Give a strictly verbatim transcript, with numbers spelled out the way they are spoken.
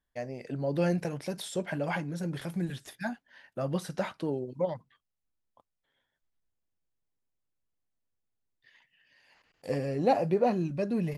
يعني الموضوع انت لو طلعت الصبح، لو واحد مثلا بيخاف من الارتفاع، لو بص تحته رعب. آه لا، بيبقى البدو اللي